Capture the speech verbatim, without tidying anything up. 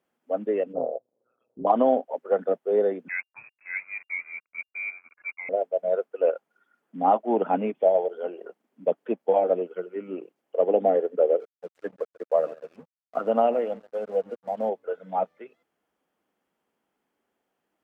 வந்து என்ன மனோ அப்படின்ற பெயரை அந்த நேரத்துல நாகூர் ஹனீஃபா அவர்கள் பக்தி பாடல்களில் பிரபலமா இருந்தவர், பக்தி பாடல்கள். அதனால என் பெயர் வந்து மனோ அப்படின்னு மாற்றி